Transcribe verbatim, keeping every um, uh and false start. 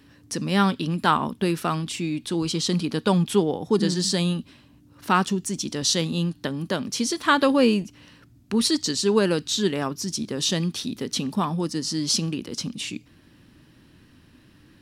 怎么样引导对方去做一些身体的动作，或者是声音、嗯、发出自己的声音等等，其实他都会不是只是为了治疗自己的身体的情况或者是心理的情绪。